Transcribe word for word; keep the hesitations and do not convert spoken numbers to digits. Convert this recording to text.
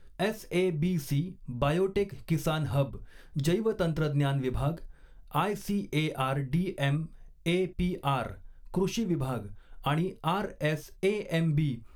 एसएबीसी biotech किसान hub, जैवतंत्रज्ञान विभाग, ICAR DM APR कृषी विभाग आणि आरएसएएमबी